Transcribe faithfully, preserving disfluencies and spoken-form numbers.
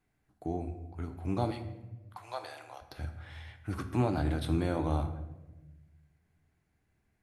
있고, 그리고 공감이 공감이 되는 것 같아요. 그리고 그뿐만 아니라 존 메이어가